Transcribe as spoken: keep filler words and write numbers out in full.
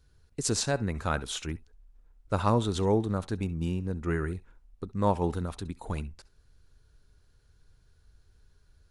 It's a saddening kind of street. The houses are old enough to be mean and dreary, but not old enough to be quaint.